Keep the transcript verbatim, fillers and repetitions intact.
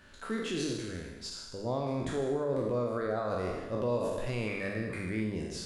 Creatures of dreams, belonging to a world above reality, above pain and inconvenience.